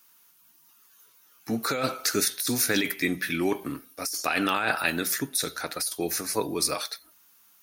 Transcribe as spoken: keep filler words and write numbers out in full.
Booker trifft zufällig den Piloten, was beinahe eine Flugzeugkatastrophe verursacht.